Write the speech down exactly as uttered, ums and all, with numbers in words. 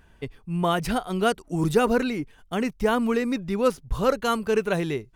माझ्या अंगात ऊर्जा भरली आणि त्यामुळे मी दिवसभर काम करीत राहिले.